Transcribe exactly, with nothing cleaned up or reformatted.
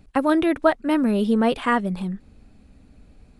I wondered what memory he might have in him.